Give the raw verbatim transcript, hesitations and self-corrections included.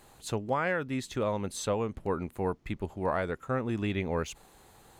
So why are these two elements so important for people who are either currently leading or